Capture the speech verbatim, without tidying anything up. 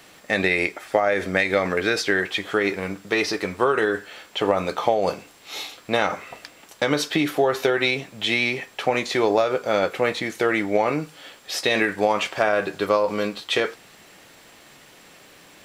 and a five megohm resistor to create a basic inverter to run the colon. Now, M S P four thirty G twenty-two thirty-one standard launchpad development chip